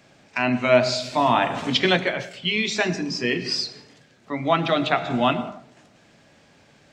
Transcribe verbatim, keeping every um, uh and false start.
and verse five. We're just going to look at a few sentences from First John chapter one.